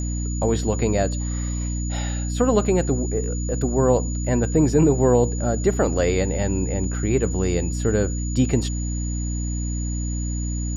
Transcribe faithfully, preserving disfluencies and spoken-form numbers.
always looking at, sort of looking at the at the world and the things in the world uh, differently and, and, and creatively, and sort of deconstructing